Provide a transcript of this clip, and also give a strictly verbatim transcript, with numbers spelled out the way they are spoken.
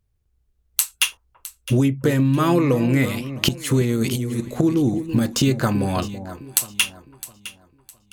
Wi pem ma olunge kicweyo I wi kulu ma tye ka mol.